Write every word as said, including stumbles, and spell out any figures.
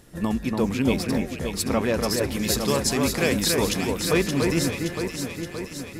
В одном и том же месте справляться с такими ситуациями крайне сложно. Поэтому здесь